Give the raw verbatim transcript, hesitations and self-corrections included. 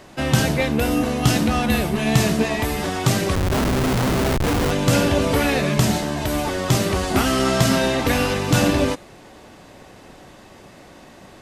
I can know I got everything. No friends. I got no